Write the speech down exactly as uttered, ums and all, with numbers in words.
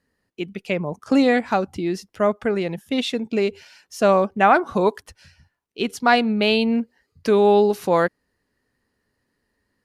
it became all clear how to use it properly and efficiently. So now I'm hooked. It's my main tool for